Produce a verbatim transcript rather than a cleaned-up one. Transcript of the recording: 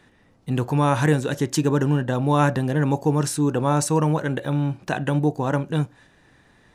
inda kuma har yanzu ake ci gaba da nuna damuwa dangane da makomarsu da ma sauran waɗanda 'yan ta'addan Boko Haram ɗin